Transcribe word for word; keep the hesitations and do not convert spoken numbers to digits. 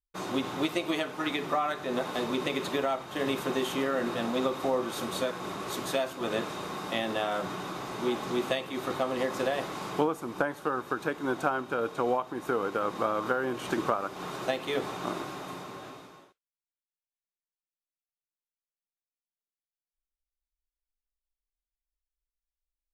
We, we think we have a pretty good product, and, and we think it's a good opportunity for this year, and, and we look forward to some success with it. And uh, we, we thank you for coming here today. Well, listen, thanks for, for taking the time to, to walk me through it. A, a very interesting product. Thank you. Uh,